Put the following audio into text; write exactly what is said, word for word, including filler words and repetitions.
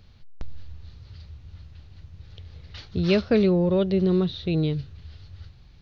ехали уроды на машине